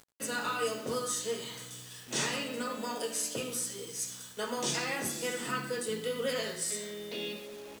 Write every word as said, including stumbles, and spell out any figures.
All your bullshit. Ain't no more excuses. No more asking, how could you do this?